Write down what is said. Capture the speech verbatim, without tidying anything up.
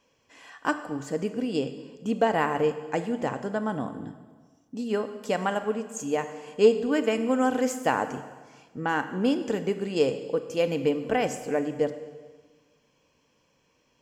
Accusa De Griers di barare aiutato da Manon. Dio chiama la polizia e i due vengono arrestati, ma mentre De Griers ottiene ben presto la libertà